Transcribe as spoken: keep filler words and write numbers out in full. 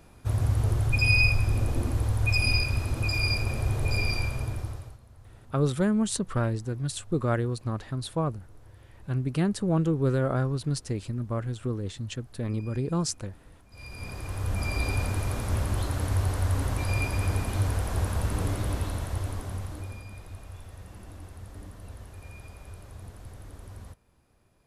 I was very much surprised that Mister Bugatti was not Hem's father, and began to wonder whether I was mistaken about his relationship to anybody else there.